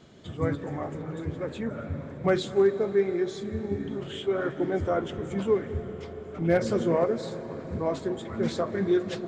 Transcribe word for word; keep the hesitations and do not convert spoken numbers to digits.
decisões tomadas no Legislativo, mas foi também esse um dos uh, comentários que eu fiz hoje. Nessas horas, nós temos que pensar primeiro